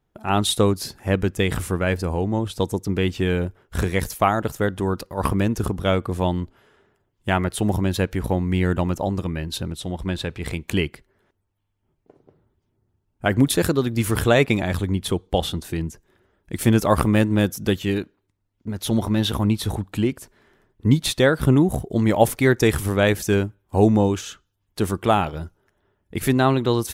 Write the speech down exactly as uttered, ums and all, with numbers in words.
aanstoot hebben tegen verwijfde homo's, dat dat een beetje gerechtvaardigd werd door het argument te gebruiken van, ja, met sommige mensen heb je gewoon meer dan met andere mensen. Met sommige mensen heb je geen klik. Ja, ik moet zeggen dat ik die vergelijking eigenlijk niet zo passend vind. Ik vind het argument met dat je met sommige mensen gewoon niet zo goed klikt, niet sterk genoeg om je afkeer tegen verwijfde homo's te verklaren. Ik vind namelijk dat het